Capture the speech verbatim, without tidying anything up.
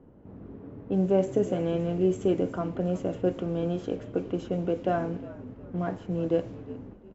Investors and analysts say the company's efforts to manage expectations better are much needed.